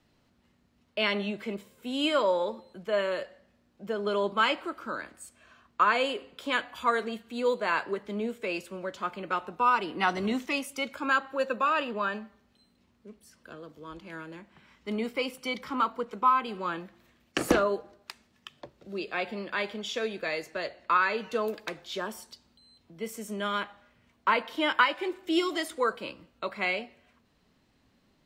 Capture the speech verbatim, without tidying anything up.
and you can feel the, the little microcurrents. I can't hardly feel that with the NuFace when we're talking about the body. Now, the NuFace did come up with a body one. Oops, got a little blonde hair on there. The NuFace did come up with the body one. So we, I can, I can show you guys, but I don't, I just, this is not, I can't, I can feel this working, okay?